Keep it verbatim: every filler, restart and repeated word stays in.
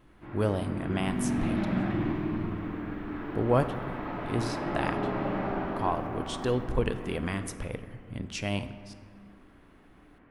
willing emancipator. But what is that called which still putteth the emancipator in chains?